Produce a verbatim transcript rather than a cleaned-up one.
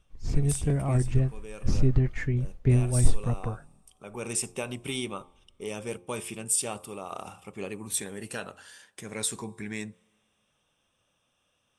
Senator Argent, Cedar Tree, eh, Pale-Wise perso Proper. la, la guerra di sette anni prima e aver poi finanziato la, proprio la rivoluzione americana, che avrà il suo complimento